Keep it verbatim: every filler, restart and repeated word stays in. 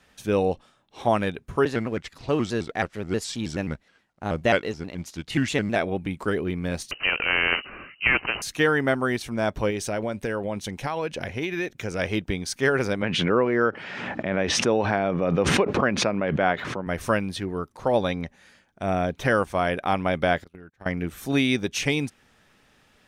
Knoxville Haunted Prison, which closes after this season. Uh, that is an institution that will be greatly missed. Scary memories from that place. I went there once in college. I hated it because I hate being scared, as I mentioned earlier, and I still have uh, the footprints on my back from my friends who were crawling, uh, terrified on my back as we were trying to flee the chains